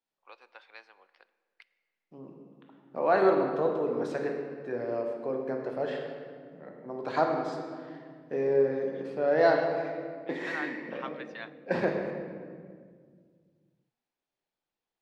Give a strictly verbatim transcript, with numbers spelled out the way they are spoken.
القرارات الداخلية زي ما قلت لك. مم. هو ايوه المنطاد والمساجد آه، افكار جامده فشخ. انا متحمس. آه، فيعني اشمعنى عايز تتحمس يعني؟